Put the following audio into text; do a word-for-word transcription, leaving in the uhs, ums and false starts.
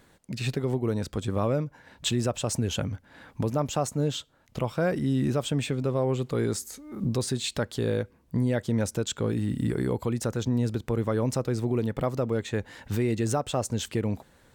gdzie się tego w ogóle nie spodziewałem, czyli za Przasnyszem. Bo znam Przasnysz trochę i zawsze mi się wydawało, że to jest dosyć takie nijakie miasteczko i, i, i okolica też niezbyt porywająca. To jest w ogóle nieprawda, bo jak się wyjedzie za Przasnysz w kierunku